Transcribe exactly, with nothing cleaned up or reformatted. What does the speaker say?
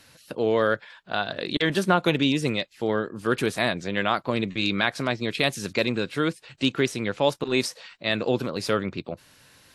or uh, you're just not going to be using it for virtuous ends, and you're not going to be maximizing your chances of getting to the truth, decreasing your false beliefs, and ultimately serving people.